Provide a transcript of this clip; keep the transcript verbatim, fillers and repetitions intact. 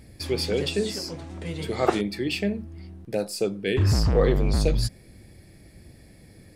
researches to have the intuition that's a base or even substance